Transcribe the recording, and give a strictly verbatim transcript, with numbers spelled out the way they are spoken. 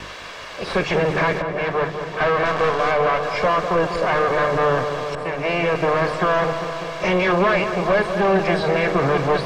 Such an impact on me, but I remember Lilac Chocolates, I remember Sevilla, the restaurant. And you're right, the West Village's neighborhood was